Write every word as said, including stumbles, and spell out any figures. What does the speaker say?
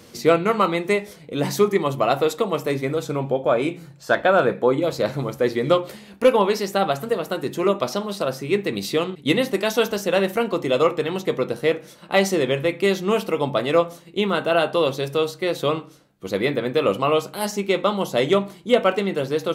Normalmente los últimos balazos, como estáis viendo, son un poco ahí sacada de polla, o sea, como estáis viendo, pero como veis está bastante bastante chulo. Pasamos a la siguiente misión y en este caso esta será de francotirador. Tenemos que proteger a ese de verde que es nuestro compañero y matar a todos estos que son, pues evidentemente, los malos, así que vamos a ello. Y aparte, mientras de esto